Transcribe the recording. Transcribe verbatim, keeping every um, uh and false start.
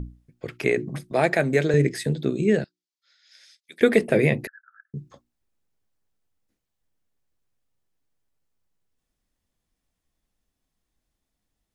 porque va a cambiar la dirección de tu vida. Yo creo que está bien.